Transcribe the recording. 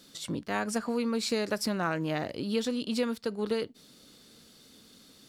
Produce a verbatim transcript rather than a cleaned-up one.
Tak, zachowujmy się racjonalnie. Jeżeli idziemy w te góry,